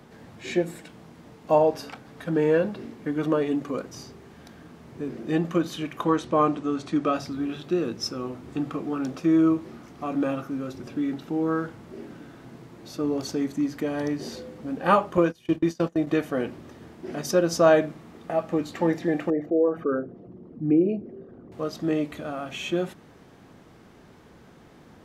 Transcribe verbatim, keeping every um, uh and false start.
Shift Alt Command. Here goes my inputs. The inputs should correspond to those two buses we just did. So input one and two automatically goes to three and four. So we'll save these guys. And outputs should be something different. I set aside outputs twenty-three and twenty-four for me. Let's make uh, shift